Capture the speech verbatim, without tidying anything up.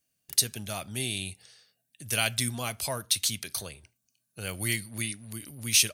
tippin dot me that I do my part to keep it clean. Uh, we, we, we, we should